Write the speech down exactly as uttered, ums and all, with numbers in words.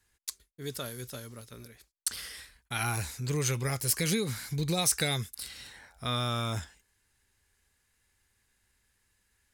Вітаю, вітаю, брат Андрій. А, друже, брате, скажи, будь ласка, а,